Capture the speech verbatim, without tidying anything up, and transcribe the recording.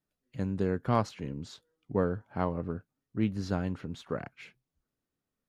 And their costumes were, however, redesigned from scratch.